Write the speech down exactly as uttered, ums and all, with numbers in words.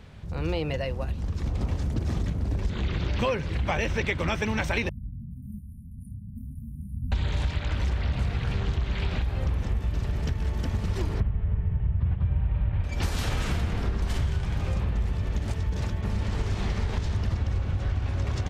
A mí me da igual. Cole, parece que conocen una salida.